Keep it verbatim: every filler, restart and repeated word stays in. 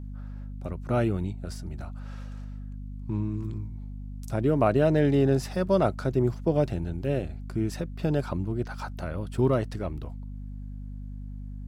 바로 브라이오니였습니다. 음, 다리오 마리아넬리는 세 번 아카데미 후보가 됐는데 그 세 편의 감독이 다 같아요. 조 라이트 감독.